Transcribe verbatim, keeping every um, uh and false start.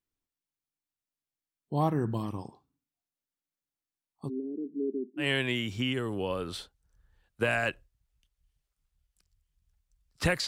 Water bottle. A lot of little irony here was that Texas